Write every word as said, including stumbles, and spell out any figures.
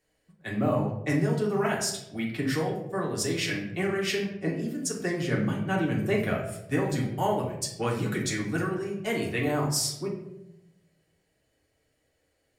and mow, and they'll do the rest. Weed control, fertilization, aeration, and even some things you might not even think of. They'll do all of it, while you could do literally anything else. We